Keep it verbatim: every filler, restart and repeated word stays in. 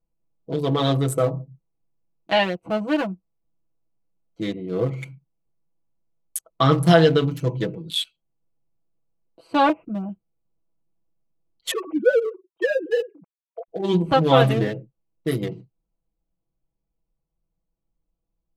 O zaman hazırsam Evet, hazırım. geliyor. Antalya'da bu çok yapılır. Sörf mü? Çok güzel. Geldi. Onun Safari. muadili değil.